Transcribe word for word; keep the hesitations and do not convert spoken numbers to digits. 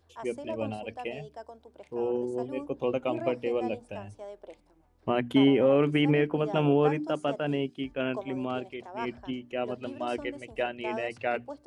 भी Hacé अपने la बना consulta रखे हैं, médica con tu prestador de तो मेरे salud को थोड़ा y कंफर्टेबल reserva la लगता है। instancia de préstamo. बाकी Para और भी garantizar मेरे el को मतलब cuidado वो tanto इतना hacia पता ti नहीं कि currently como de market quienes need की trabajan, क्या, los मतलब libros son मार्केट में क्या नीड है, descentralizados क्या y puestos